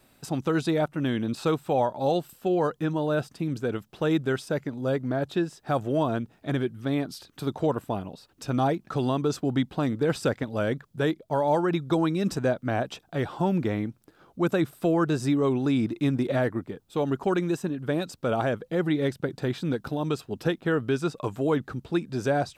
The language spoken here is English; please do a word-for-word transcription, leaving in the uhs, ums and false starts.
It's on Thursday afternoon, and so far, all four M L S teams that have played their second leg matches have won and have advanced to the quarterfinals. Tonight, Columbus will be playing their second leg. They are already going into that match, a home game, with a four to zero lead in the aggregate. So I'm recording this in advance, but I have every expectation that Columbus will take care of business, avoid complete disaster,